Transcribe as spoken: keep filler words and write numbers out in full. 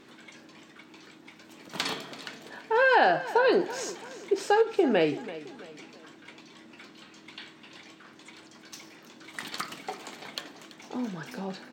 Ah, thanks. You're soaking me. Oh my God.